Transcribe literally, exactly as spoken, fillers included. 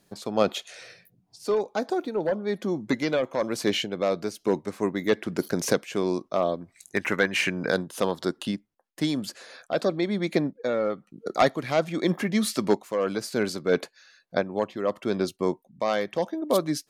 Thanks so much. So I thought, you know, one way to begin our conversation about this book before we get to the conceptual um, intervention and some of the key themes, I thought maybe we can, uh, I could have you introduce the book for our listeners a bit and what you're up to in this book by talking about these